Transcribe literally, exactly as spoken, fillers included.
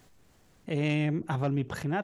אבל מבחינת